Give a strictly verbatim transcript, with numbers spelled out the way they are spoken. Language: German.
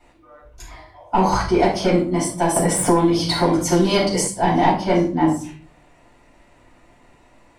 Auch die Erkenntnis, dass es so nicht funktioniert, ist eine Erkenntnis.